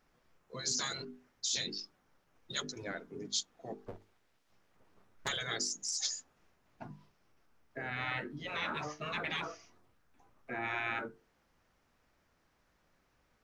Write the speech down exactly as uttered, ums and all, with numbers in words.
O yüzden şey yapın yani, hiç korkmayın. Halledersiniz. Ee, yine aslında biraz e,